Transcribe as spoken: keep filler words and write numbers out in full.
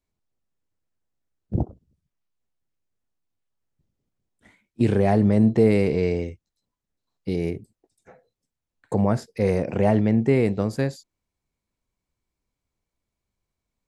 Y realmente, eh, eh, ¿cómo es? Eh, realmente, entonces,